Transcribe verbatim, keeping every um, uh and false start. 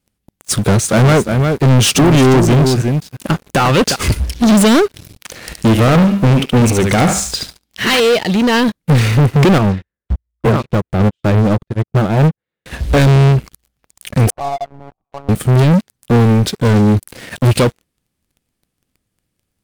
zu Gast. Einmal, einmal im Studio sind, sind David, Lisa, Ivan und unsere Gast. Hi, Alina. Genau. Ja, ich glaube, damit steigen wir auch direkt mal ein. Ähm, ein von mir. Und ähm, ich glaube,